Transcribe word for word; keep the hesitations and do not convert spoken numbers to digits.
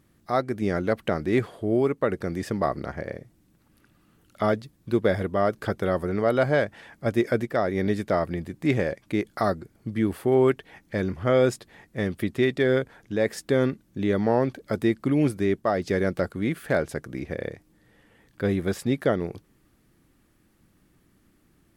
ਅੱਗ ਦੀਆਂ ਲਪਟਾਂ ਦੇ ਹੋਰ ਭੜਕਣ ਦੀ ਸੰਭਾਵਨਾ ਹੈ। ਅੱਜ ਦੁਪਹਿਰ ਬਾਅਦ ਖਤਰਾ ਵਧਣ ਵਾਲਾ ਹੈ ਅਤੇ ਅਧਿਕਾਰੀਆਂ ਨੇ ਚੇਤਾਵਨੀ ਦਿੱਤੀ ਹੈ ਕਿ ਅੱਗ ਬਿਊਫੋਰਟ, ਐਲਮਹਰਸਟ, ਐਂਫੀਥੀਏਟਰ, ਲੈਕਸਟਨ, ਲੀਅਰਮਾਉਂਟ ਅਤੇ ਕਲੂਜ਼ ਦੇ ਭਾਈਚਾਰਿਆਂ ਤੱਕ ਵੀ ਫੈਲ ਸਕਦੀ ਹੈ। ਕਈ ਵਸਨੀਕਾਂ ਨੂੰ